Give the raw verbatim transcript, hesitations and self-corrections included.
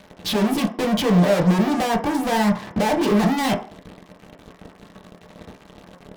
Chiến dịch tiêm chủng ở bốn mươi ba quốc gia đã bị hoãn lại.